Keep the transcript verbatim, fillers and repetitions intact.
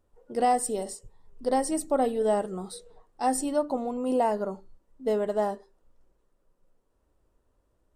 Gracias, gracias por ayudarnos. Ha sido como un milagro, de verdad.